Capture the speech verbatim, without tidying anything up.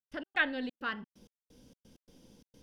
ฉันต้องการเงินรีฟัน